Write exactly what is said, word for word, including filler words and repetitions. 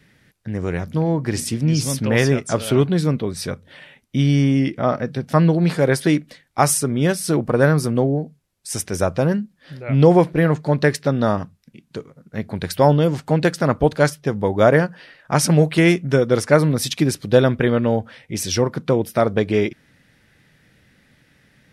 невероятно агресивни, извън смели, свят, абсолютно извън този свят. И а, е, това много ми харесва и аз самия се определям за много състезателен, да. Но в примерно в контекста на е, контекстуално е, в контекста на подкастите в България, аз съм окей okay да, да разказвам на всички, да споделям примерно и с Жорката от Старт точка би джи